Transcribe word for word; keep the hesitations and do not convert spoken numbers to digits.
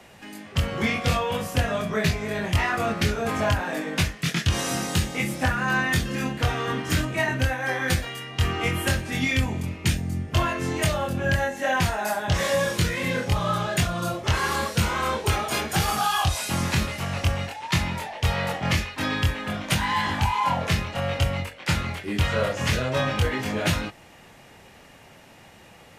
We go celebrate and have a good time. It's time to come together. It's up to you. What's your pleasure? Everyone around the world, come on! It's a celebration.